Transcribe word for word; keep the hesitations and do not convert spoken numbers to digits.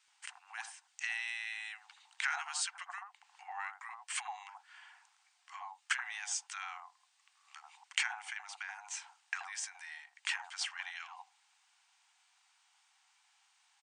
with a kind of a supergroup or a group from uh, previous uh, kind of famous bands, at least in the campus radio